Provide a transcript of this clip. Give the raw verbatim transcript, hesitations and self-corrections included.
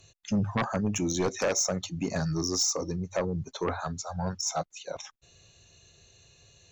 اینها همه جزئیاتی هستند که بی اندازه ساده میتوان به طور همزمان ثبت کرد.